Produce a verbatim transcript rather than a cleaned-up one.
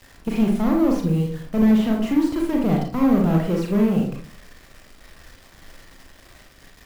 If he follows me, then I shall choose to forget all about his ring.